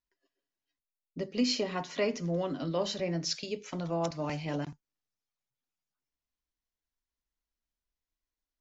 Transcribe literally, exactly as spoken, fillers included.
De plysje hat freedtemoarn in losrinnend skiep fan de Wâldwei helle.